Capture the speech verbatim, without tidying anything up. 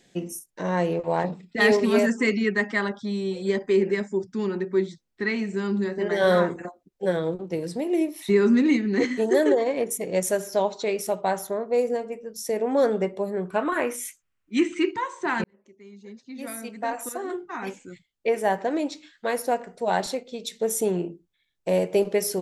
Ah, eu acho Você que acha eu que ia. você seria daquela que ia perder a fortuna depois de três anos, não ia ter mais Não, nada? não, Deus me livre. Deus me livre, né? Imagina, né? Esse- essa sorte aí só passa uma vez na vida do ser humano, depois nunca mais. E se passar, né? Porque tem gente que E joga a se vida toda e passar? não passa. Exatamente. Mas tu, ac- tu acha que, tipo assim, é, tem pessoas